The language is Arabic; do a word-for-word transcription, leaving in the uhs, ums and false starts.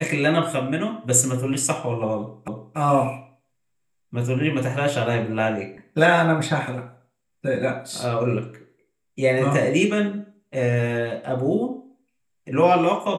اللي انا مخمنه، بس ما تقوليش صح ولا غلط. اه. ما تقولي، ما تحرقش عليا بالله عليك. لا انا مش هحرق، متقلقش. اقول لك، يعني اه. تقريبا آه، ابوه له علاقة